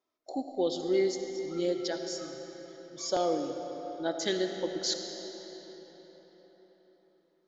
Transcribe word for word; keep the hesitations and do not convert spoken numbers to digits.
Cook was raised near Jackson, Missouri, and attended public school.